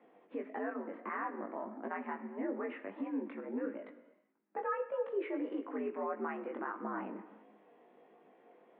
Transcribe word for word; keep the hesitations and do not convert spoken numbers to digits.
His own is admirable, and I have no wish for him to remove it. But I think he should be equally broad-minded about mine.